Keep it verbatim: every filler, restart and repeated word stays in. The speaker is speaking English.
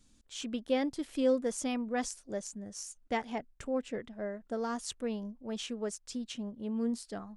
She began to feel the same restlessness that had tortured her the last spring when she was teaching in Moonstone.